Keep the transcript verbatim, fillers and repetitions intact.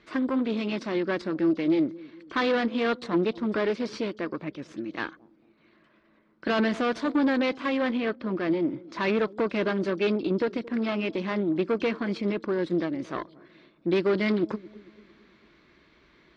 상공비행의 자유가 적용되는 타이완 해협 정기 통과를 실시했다고 밝혔습니다. 그러면서 처분함의 타이완 해협 통과는 자유롭고 개방적인 인도태평양에 대한 미국의 헌신을 보여준다면서 미군은